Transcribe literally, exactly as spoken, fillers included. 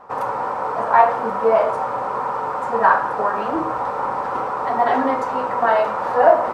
if I can get to that cording. And then I'm going to take my hook